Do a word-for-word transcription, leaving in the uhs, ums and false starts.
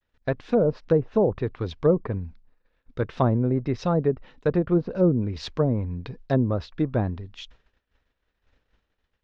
At first they thought it was broken, but finally decided that it was only sprained and must be bandaged.